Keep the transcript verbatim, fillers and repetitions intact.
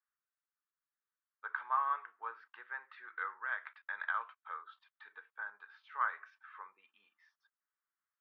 The command was given to erect an outpost to defend strikes from the east.